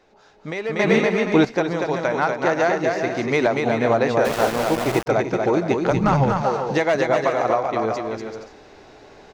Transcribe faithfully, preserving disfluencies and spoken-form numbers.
मेले में भी पुलिसकर्मियों को तैनात किया जाए जिससे कि मेला में आने वाले श्रद्धालुओं को किसी तरह की कोई दिक्कत ना हो। जगह जगह पर अलाव की व्यवस्था